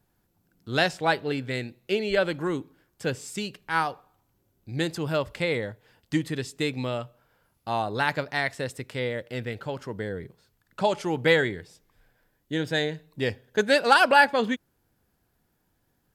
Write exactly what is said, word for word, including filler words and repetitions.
less likely than any other group to seek out mental health care due to the stigma, uh, lack of access to care, and then cultural barriers. Cultural barriers. You know what I'm saying? Yeah. Because a lot of black folks, we